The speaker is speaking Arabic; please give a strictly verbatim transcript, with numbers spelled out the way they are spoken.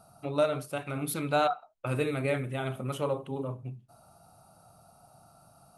والله انا مستني، احنا الموسم ده بهدلنا جامد يعني، ما خدناش ولا بطوله.